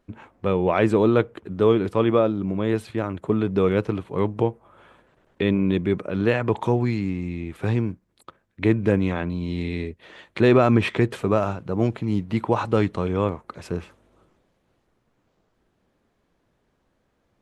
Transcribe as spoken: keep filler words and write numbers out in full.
ب- وعايز اقول لك الدوري الايطالي بقى المميز فيه عن كل الدوريات اللي في اوروبا ان بيبقى اللعب قوي، فاهم؟ جدا يعني. تلاقي بقى مش كتف بقى، ده ممكن يديك واحدة يطيرك اساسا.